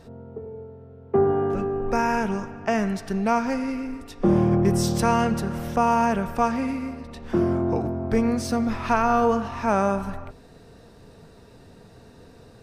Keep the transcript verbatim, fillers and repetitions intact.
The battle ends tonight. It's time to fight a fight, hoping somehow we'll have the